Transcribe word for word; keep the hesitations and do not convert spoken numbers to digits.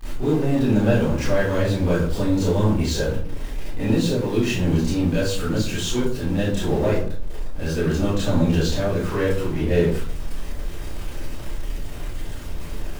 We'll land in the meadow and try rising by the plains alone, he said. In this evolution, it was deemed best for Mister Swift and Ned to alight, as there was no telling just how the craft would behave.